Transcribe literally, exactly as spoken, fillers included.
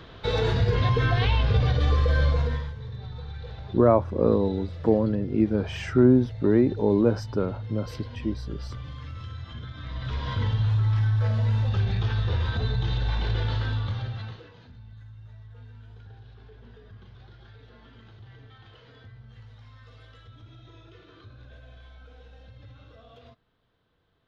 Ralph Earl was born in either Shrewsbury or Leicester, Massachusetts.